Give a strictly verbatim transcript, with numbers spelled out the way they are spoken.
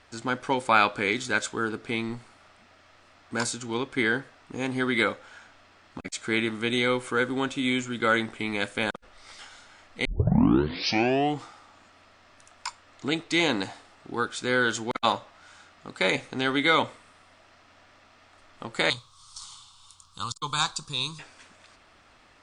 This is my profile page. That's where the ping message will appear. And here we go. Mike's created a video for everyone to use regarding Ping F M. And so LinkedIn works there as well. Okay, and there we go. Okay. Now let's go back to Ping.